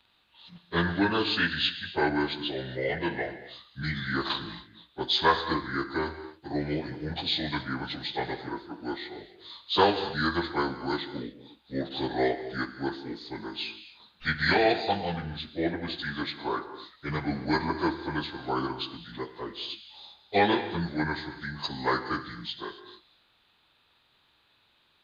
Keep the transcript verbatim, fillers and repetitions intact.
Inwoners sê die skiepouers is al maande lank nie leeg nie, wat slegte reuke, rommel en ongesonde lewensomstandighede veroorsaak. Selfs leerders by 'n hoërskool word geraak deur oorvol vullis. Die D A gaan aan die munisipale bestuurders skryf en 'n behoorlike vullisverwyderingskedule eis. Alle inwoners verdien gelyke dienste.